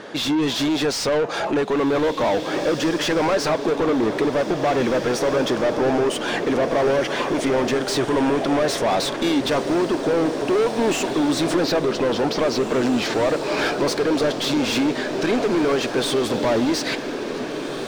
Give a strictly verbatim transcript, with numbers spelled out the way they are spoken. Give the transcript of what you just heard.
dias de injeção na economia local. É o dinheiro que chega mais rápido na economia, porque ele vai para o bar, ele vai para o restaurante, ele vai para o almoço, ele vai para a loja, enfim, é um dinheiro que circula muito mais fácil. E de acordo com todos os influenciadores que nós vamos trazer para Juiz de Fora, nós queremos atingir trinta milhões de pessoas no país.